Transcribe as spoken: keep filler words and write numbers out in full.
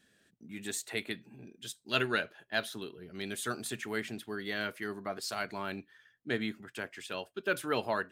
you just take it, just let it rip. Absolutely. I mean, there's certain situations where, yeah, if you're over by the sideline, maybe you can protect yourself, but that's real hard